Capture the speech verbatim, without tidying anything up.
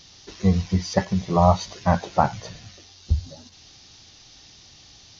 in his second-to-last at-bat.